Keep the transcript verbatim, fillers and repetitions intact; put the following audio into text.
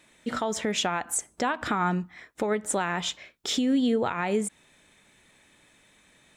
calls her shots dot com forward slash Q U I Z